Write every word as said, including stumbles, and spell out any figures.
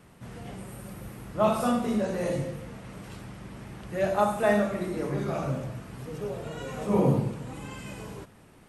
Wrap something that they, they are flying up in the air. What do you call them? Drone.